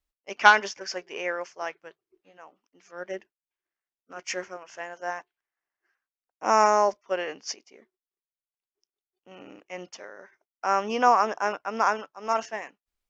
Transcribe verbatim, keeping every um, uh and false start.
It kind of just looks like the Aero flag, but, you know, inverted. Not sure if I'm a fan of that. I'll put it in C tier. Mm, enter. Um, you know, I'm I'm I'm not I'm, I'm not a fan.